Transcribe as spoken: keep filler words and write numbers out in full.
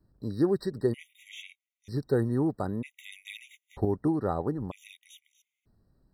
یہِ وٕچھِتھ گٔے زِ تُہۍ نِیِو پنٕنۍ فوٹوٗ راوٕنۍ